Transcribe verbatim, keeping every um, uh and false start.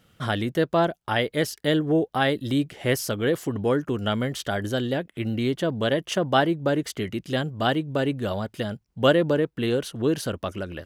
हालीं तेंपार आय.एस.एल वो आय लीग हे सगळे फुटबॉल टुर्नामेंट स्टार्ट जाल्ल्याक इंडियेच्या बऱ्याचशा बारीक बारीक स्टेटींतल्यान बारीक बारीक गांवांतल्यान, बरे बरे प्लेयर्स वयर सरपाक लागल्यात.